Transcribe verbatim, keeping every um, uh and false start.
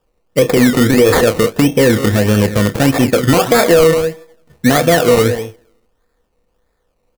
Okay, you can do yourself a free air you can have on this on the country, but mark that road, mark that road.